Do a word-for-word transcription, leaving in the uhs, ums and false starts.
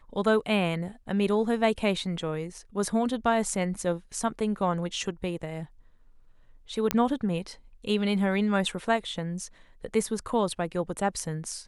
although Anne, amid all her vacation joys, was haunted by a sense of something gone which should be there. She would not admit, even in her inmost reflections, that this was caused by Gilbert's absence,